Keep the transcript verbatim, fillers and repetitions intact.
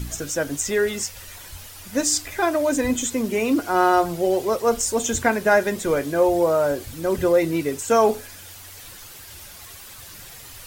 Best of seven series. This kind of was an interesting game. Um, well, let, let's let's just kind of dive into it. No uh, no delay needed. So